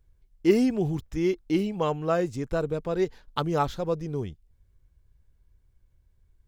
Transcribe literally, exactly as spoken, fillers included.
এই মুহূর্তে এই মামলায় জেতার ব্যাপারে আমি আশাবাদী নই।